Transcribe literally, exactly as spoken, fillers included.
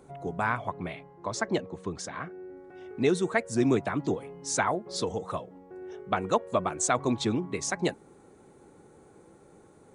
của ba hoặc mẹ có xác nhận của phường xã. Nếu du khách dưới mười tám tuổi, sáu sổ hộ khẩu, bản gốc và bản sao công chứng để xác nhận